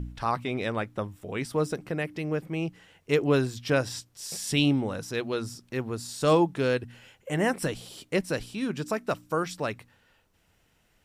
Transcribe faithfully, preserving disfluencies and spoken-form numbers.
talking and like the voice wasn't connecting with me. It was just seamless. It was it was so good, and that's a it's a huge. It's like the first like